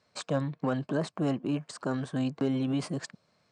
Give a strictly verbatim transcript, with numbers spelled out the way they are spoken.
system OnePlus twelve, it comes with twelve G B